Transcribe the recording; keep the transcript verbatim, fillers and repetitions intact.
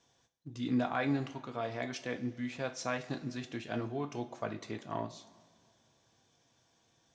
Die in der eigenen Druckerei hergestellten Bücher zeichneten sich durch eine hohe Druckqualität aus.